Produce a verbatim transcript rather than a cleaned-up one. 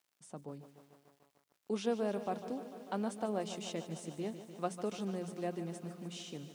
собой. Уже в аэропорту она стала ощущать на себе восторженные взгляды местных мужчин.